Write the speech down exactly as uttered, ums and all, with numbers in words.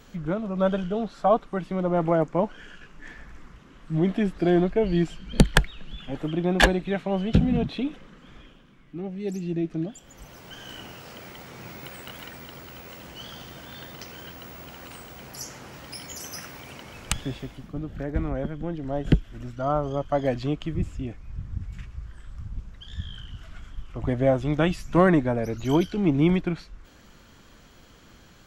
Chegando, do nada ele deu um salto por cima da minha boia-pau. Muito estranho, nunca vi isso. Aí eu tô brigando com ele aqui já faz uns vinte minutinhos. Não vi ele direito não. Peixe aqui quando pega no Eva é bom demais. Eles dão umas apagadinhas que vicia. Tô com o EVAzinho da Storm, galera, de oito milímetros.